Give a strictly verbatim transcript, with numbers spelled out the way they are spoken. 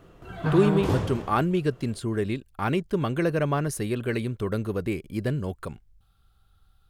தூய்மை மற்றும் ஆன்மீகத்தின் சூழலில் அனைத்து மங்களகரமான செயல்களையும் தொடங்குவதே இதன் நோக்கம்.